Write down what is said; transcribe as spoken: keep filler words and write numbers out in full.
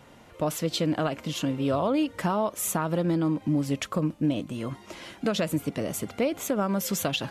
posvećen električnoj violi kao savremenom muzičkom mediju. Do šesnaest i pedeset pet sa vama su Saša